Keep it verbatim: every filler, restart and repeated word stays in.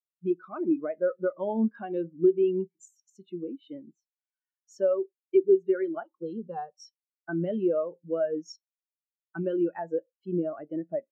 the economy, right? Their their own kind of living situations. So it was very likely that Amelio was, Amelio as a female identified